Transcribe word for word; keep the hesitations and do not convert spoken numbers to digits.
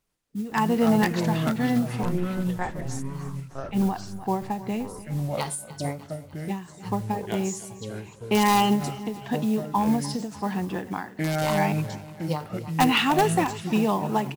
You added in an extra one hundred forty subscribers in what, four or five days? Yes, that's right. Yeah, four or five yes. days. And it put you almost to the four hundred mark, right? Yeah. And how does that feel? Like,